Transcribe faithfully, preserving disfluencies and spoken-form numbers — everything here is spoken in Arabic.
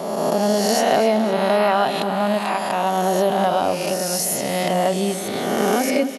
لذيذ قوي يعني، بنضيع وقت ونقعد نضحك على مناظرنا بقى وكده، بس لذيذ.